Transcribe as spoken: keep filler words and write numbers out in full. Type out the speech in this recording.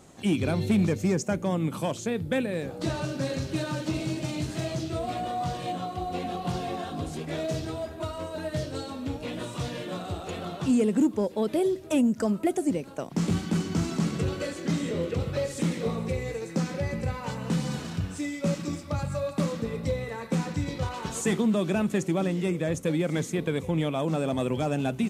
Y gran fin de fiesta con José Vélez. Y el grupo Hotel en completo directo. Segundo gran festival en Lleida este viernes siete de junio a la una de la madrugada en la Disney.